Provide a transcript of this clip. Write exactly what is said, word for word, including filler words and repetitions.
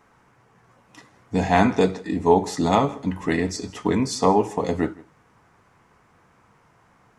The hand that evokes love and creates a twin soul for every